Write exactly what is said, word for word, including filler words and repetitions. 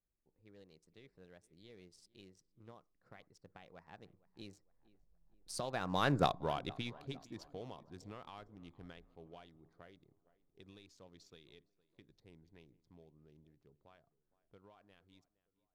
he really needs to do for the rest of the year is is not create this debate we're having, is solve our minds up, right? If he keeps this form up, there's no argument you can make for why you would trade him. At least, obviously, it fit the team's needs more than the individual player. But right now, he's